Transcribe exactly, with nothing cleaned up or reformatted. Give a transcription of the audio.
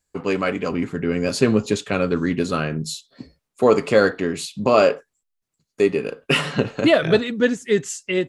blame I D W for doing that. Same with just kind of the redesigns for the characters, but they did it. yeah, but it, but it's it's it